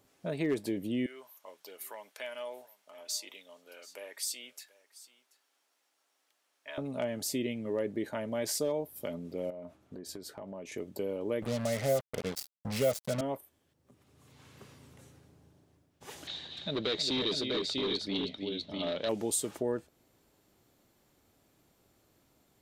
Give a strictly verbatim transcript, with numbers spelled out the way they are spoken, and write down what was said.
Well, here's the view of the front panel, uh, sitting on the back seat. And I am sitting right behind myself, and uh, this is how much of the legroom I have. It's just enough. And the back seat is equipped with the uh, elbow support.